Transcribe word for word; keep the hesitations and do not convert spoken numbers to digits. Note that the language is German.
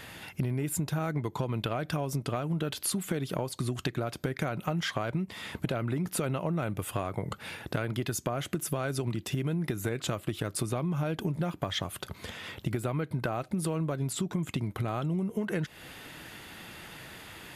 In den nächsten Tagen bekommen dreitausenddreihundert zufällig ausgesuchte Gladbecker ein Anschreiben mit einem Link zu einer Online-Befragung. Darin geht es beispielsweise um die Themen gesellschaftlicher Zusammenhalt und Nachbarschaft. Die gesammelten Daten sollen bei den zukünftigen Planungen und Entscheidungen